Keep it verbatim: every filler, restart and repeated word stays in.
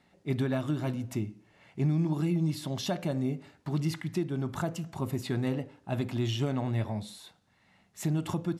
et de la ruralité. Et nous nous réunissons chaque année pour discuter de nos pratiques professionnelles avec les jeunes en errance. C'est notre petit